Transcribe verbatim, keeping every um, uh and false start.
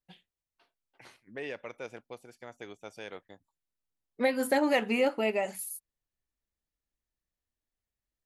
Ve, y aparte de hacer postres, ¿qué más te gusta hacer o qué? Me gusta jugar videojuegos.